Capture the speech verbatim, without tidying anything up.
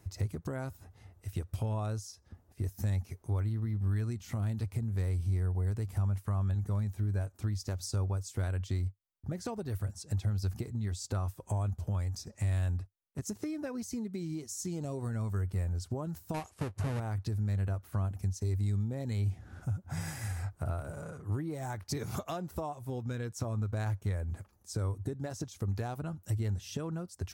take a breath. If you pause, if you think, what are you really trying to convey here? Where are they coming from? And going through that three-step so what strategy makes all the difference in terms of getting your stuff on point. And it's a theme that we seem to be seeing over and over again, is one thoughtful, proactive minute up front can save you many uh, reactive, unthoughtful minutes on the back end. So good message from Davina. Again, the show notes, the